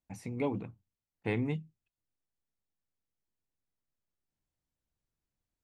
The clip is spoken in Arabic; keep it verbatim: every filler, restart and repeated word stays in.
حسن جودة. فاهمني؟